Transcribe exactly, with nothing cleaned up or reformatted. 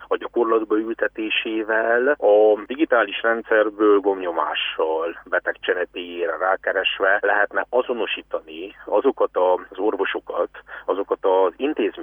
a gyakorlatba ültetésével, a digitális rendszerből gomnyomással, beteg csenepéjére rákeresve lehetne azonosítani azokat az orvosokat, azokat az intézményeket,